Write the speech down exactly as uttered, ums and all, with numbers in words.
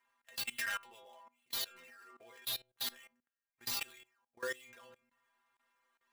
As he traveled along, he suddenly heard a voice saying, "Vasily, where are you going?"